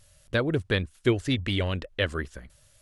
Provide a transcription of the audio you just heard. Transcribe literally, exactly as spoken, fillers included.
That would have been filthy beyond everything.